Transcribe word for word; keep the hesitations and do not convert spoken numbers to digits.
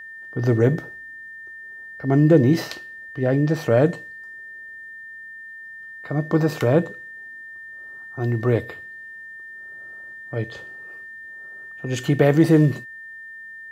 with the rib. Come underneath, behind the thread, come up with the thread, and you break. Right, so just keep everything